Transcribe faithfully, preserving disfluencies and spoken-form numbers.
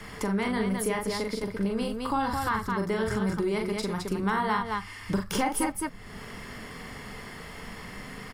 תאמן על מציאת השקט הפנימי, כל אחת בדרך המדויקת שמתאימה לה, בקצב